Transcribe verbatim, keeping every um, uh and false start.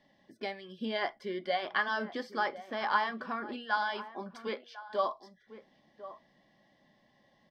Gaming here today, and I would just like to say I am currently live on twitch dot